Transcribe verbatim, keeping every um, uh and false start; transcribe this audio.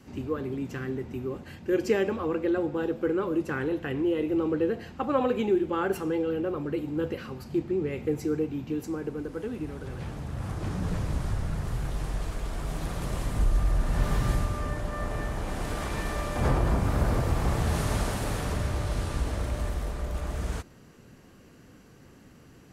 എത്തിക്കുക അല്ലെങ്കിൽ ഈ ചാനൽ എത്തിക്കുക. തീർച്ചയായിട്ടും അവർക്കെല്ലാം ഉപകാരപ്പെടുന്ന ഒരു ചാനൽ തന്നെയായിരിക്കും നമ്മുടേത്. അപ്പോൾ നമ്മൾക്ക് ഇനി ഒരുപാട് സമയം കളയേണ്ട നമ്മുടെ ഇന്നത്തെ ഹൗസ് കീപ്പിംഗ് വേക്കൻസിയുടെ ഡീറ്റെയിൽസുമായിട്ട് ബന്ധപ്പെട്ട വീഡിയോയിലോട്ട് കിടക്കാം.